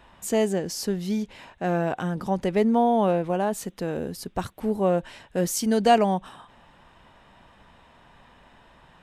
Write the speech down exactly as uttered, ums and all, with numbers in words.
seize se vit euh, un grand événement, euh, voilà, cette, euh, ce parcours euh, synodal en